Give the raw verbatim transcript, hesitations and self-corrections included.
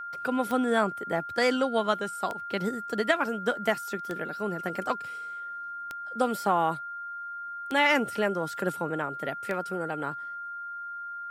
kommer få nya antidepp. Det är lovade saker hit. Och det, det har varit en destruktiv relation helt enkelt. Och de sa, när jag äntligen då skulle få min antidepp, för jag var tvungen att lämna